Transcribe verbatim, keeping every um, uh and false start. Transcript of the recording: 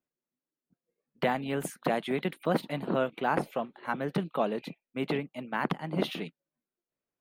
Daniels graduated first in her class from Hamilton College, majoring in math and history.